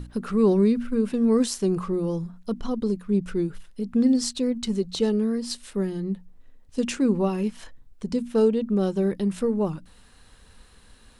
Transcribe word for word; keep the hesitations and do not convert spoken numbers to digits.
A cruel reproof, and worse than cruel, a public reproof, administered to the generous friend, the true wife, the devoted mother, and for what?